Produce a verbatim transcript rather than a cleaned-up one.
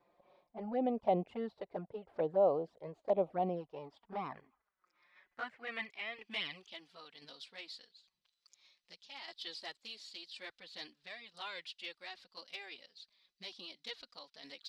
and women can choose to compete for those instead of running against men. Both women and men can vote in those races. The catch is that these seats represent very large geographical areas, making it difficult and expensive